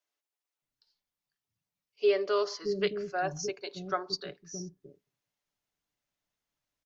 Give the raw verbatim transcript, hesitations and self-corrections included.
He endorses Vic Firth signature drumsticks.